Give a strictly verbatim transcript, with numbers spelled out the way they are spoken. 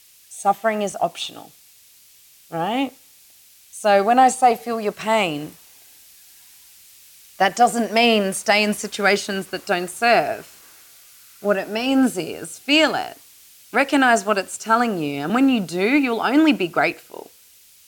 Suffering is optional, right? So when I say feel your pain, that doesn't mean stay in situations that don't serve. What it means is feel it, recognize what it's telling you, and when you do, you'll only be grateful.